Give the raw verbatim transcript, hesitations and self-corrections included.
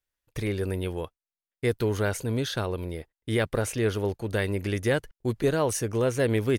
трели на него. Это ужасно мешало мне. Я прослеживал, куда они глядят, упирался глазами в эти